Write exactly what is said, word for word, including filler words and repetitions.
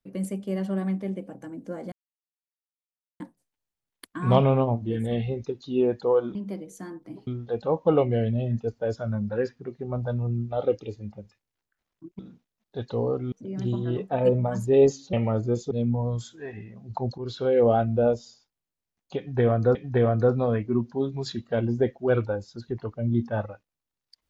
pensé que era solamente el departamento de allá. No, Ah, no, no, viene gente aquí de todo el, interesante. de todo Colombia, viene gente hasta de San Andrés, creo que mandan una representante de todo el- Sígueme contando y un poquito además más. de eso, además de eso tenemos eh, un concurso de bandas, que- de bandas, de bandas no, de grupos musicales de cuerda, estos que tocan guitarra.